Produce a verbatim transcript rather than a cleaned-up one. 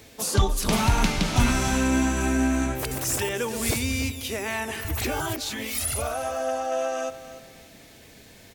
Sauf trois, un, c'est le week-end country pop.